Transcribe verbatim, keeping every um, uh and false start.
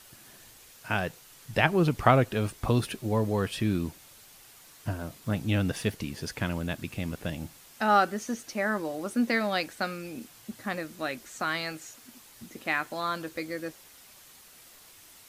uh, that was a product of post-World War Two, uh, like, you know, in the fifties is kind of when that became a thing. Oh, this is terrible. Wasn't there, like, some kind of, like, science decathlon to figure this?